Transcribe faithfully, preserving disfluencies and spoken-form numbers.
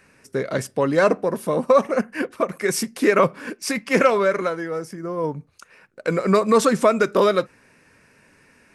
Este, a espolear, por favor, porque sí quiero, sí quiero verla, digo, ha sido, no, no, no soy fan de toda la